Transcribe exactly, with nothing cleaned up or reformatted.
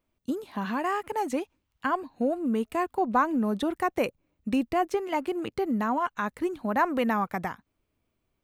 ᱤᱧ ᱦᱟᱦᱟᱲᱟ ᱟᱠᱟᱱᱟ ᱡᱮ ᱟᱢ ᱦᱳᱢ ᱢᱮᱠᱟᱨ ᱠᱚ ᱵᱟᱝ ᱱᱚᱡᱚᱨ ᱠᱟᱛᱮᱜ ᱰᱤᱴᱟᱨᱡᱮᱱᱴ ᱞᱟᱹᱜᱤᱫ ᱢᱤᱫᱴᱟᱝ ᱱᱟᱶᱟ ᱟᱹᱠᱷᱨᱤᱧ ᱦᱚᱨᱟᱢ ᱵᱮᱱᱟᱣ ᱟᱠᱟᱫᱟ ᱾